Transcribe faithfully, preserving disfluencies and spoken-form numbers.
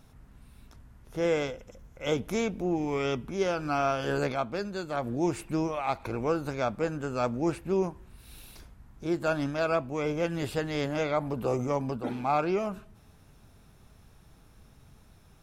Και εκεί που πήγαινα δεκαπέντε Αυγούστου, ακριβώς δεκαπέντε Αυγούστου, ήταν η μέρα που γέννησε η γυναίκα μου, το γιο μου, τον Μάριο.